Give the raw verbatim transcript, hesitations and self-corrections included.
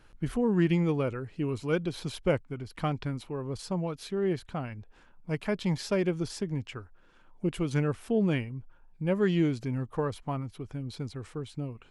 Before reading the letter, he was led to suspect that its contents were of a somewhat serious kind by catching sight of the signature, which was in her full name, never used in her correspondence with him since her first note.